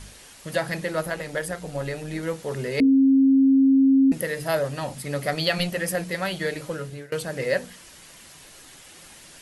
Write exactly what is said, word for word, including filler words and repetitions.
Mucha gente lo hace a la inversa, como lee un libro por leer. Interesado, no, sino que a mí ya me interesa el tema y yo elijo los libros a leer.